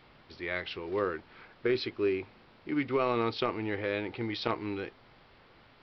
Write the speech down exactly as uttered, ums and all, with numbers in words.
is the actual word. Basically, you'll be dwelling on something in your head, and it can be something that